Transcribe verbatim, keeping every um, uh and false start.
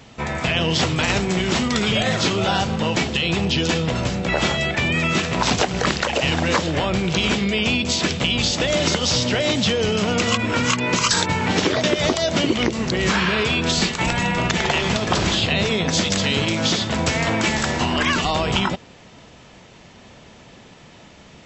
There's a man who leads a life of danger. Everyone he meets, he stays a stranger. Every move he makes, every chance he takes.